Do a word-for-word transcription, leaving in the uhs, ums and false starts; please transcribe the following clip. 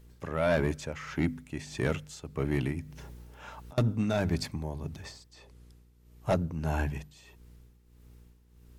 править ошибки сердце повелит. Одна ведь молодость, одна ведь.